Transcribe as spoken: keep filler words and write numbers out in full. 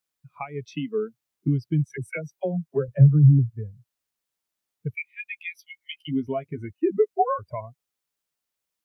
high achiever who has been successful wherever he has been. If I had to guess what Mickey was like as a kid before our talk,